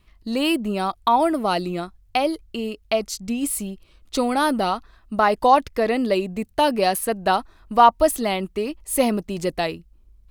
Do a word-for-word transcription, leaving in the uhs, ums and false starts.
ਲੇਹ ਦੀਆਂ ਆਉਣ ਵਾਲੀਆਂ L A H D C ਚੋਣਾਂ ਦਾ ਬਾਈਕਾਟ ਕਰਨ ਲਈ ਦਿੱਤਾ ਗਿਆ ਸੱਦਾ ਵਾਪਸ ਲੈਣ ਤੇ ਸਹਿਮਤੀ ਜਤਾਈ